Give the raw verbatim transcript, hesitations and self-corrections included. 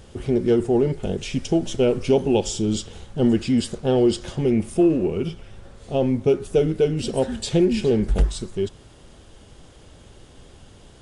Looking at the overall impact, she talks about job losses and reduced hours coming forward, um, but th those are potential impacts of this.